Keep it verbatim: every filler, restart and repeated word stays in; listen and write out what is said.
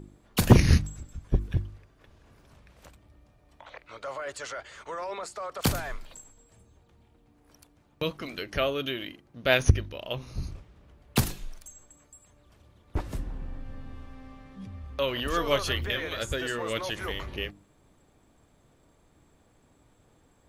Ну давайте же, we're almost out of time. Welcome to Call of Duty basketball. Oh, you were watching him? I thought you were watching me in game.